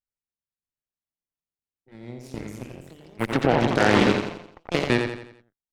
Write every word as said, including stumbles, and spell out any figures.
Sim, sim. Muito bom estar aí.